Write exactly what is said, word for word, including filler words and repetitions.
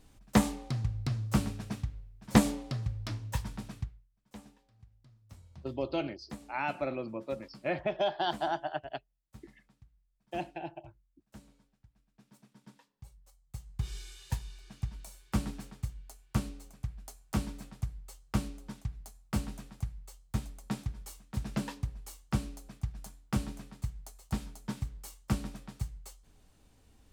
Los botones. Ah, para los botones.